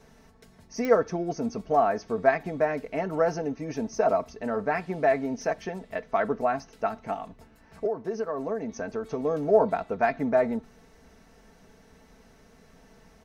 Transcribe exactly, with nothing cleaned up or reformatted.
See our tools and supplies for vacuum bag and resin infusion setups in our vacuum bagging section at fiberglast dot com. Or visit our Learning Center to learn more about the vacuum bagging